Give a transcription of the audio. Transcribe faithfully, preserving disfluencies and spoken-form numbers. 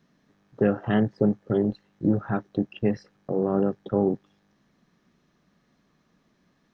The handsome prince, you have to kiss a lot of toads.